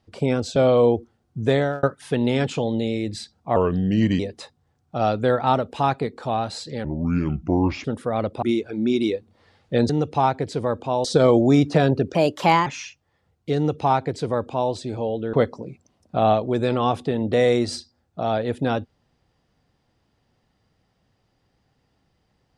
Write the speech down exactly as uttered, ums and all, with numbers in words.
Canso, their financial needs are immediate. Uh, their out-of-pocket costs and reimbursement for out-of-pocket be immediate. And in the pockets of our policy, so we tend to pay cash in the pockets of our policyholder quickly, uh, within often days, uh, if not